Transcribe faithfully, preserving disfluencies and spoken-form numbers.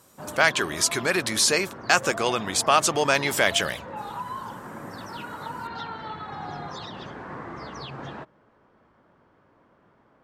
Factory is committed to safe, ethical, and responsible manufacturing.